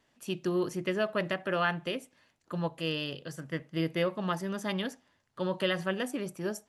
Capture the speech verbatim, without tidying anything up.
Si tú, si te has dado cuenta, pero antes, como que, o sea, te, te- te digo como hace unos años, como que las faldas y vestidos